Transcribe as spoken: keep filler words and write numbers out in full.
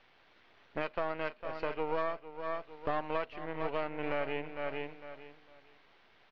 Mətanət Əsədova, Damla kimi müğənnilərin